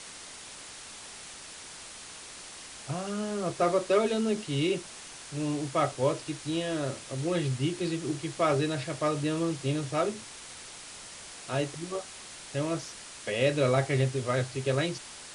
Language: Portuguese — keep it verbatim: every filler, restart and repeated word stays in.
Ah, eu tava até olhando aqui no, um pacote que tinha algumas dicas de o que fazer na Chapada Diamantina, sabe? Aí tem, uma, tem umas pedras lá que a gente vai, fica lá em